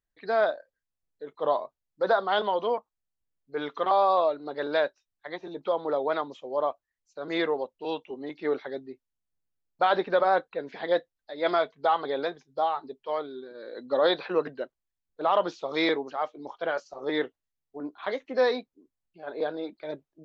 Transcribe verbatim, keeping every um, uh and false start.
كده القراءه بدا معايا الموضوع بالقراءه، المجلات، الحاجات اللي بتبقى ملونه مصوره، سمير وبطوط وميكي والحاجات دي. بعد كده بقى كان في حاجات ايامها بتتباع مجلات، بتتباع عند بتوع ال- الجرايد، حلوه جدا، العربي الصغير ومش عارف المخترع الصغير وحاجات كده ايه، يعني يعني كانت